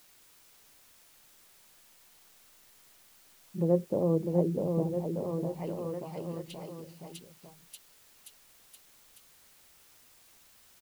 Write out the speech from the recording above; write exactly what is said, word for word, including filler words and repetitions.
بجد اه دي حقيقة، ده حقيقة، ده حقيقة، ده حقيقة.